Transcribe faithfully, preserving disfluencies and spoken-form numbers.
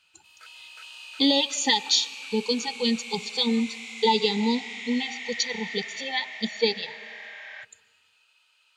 Lake Sachs, The Consequence of Sound, la llamó una escucha reflexiva y seria.